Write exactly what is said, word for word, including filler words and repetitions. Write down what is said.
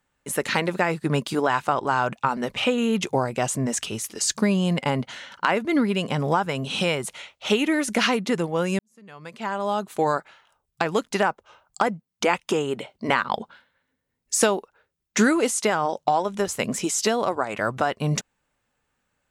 is the kind of guy who can make you laugh out loud on the page, or I guess in this case, the screen. And I've been reading and loving his Hater's Guide to the Williams-Sonoma catalog for, I looked it up, a decade now. So Drew is still all of those things. He's still a writer, but in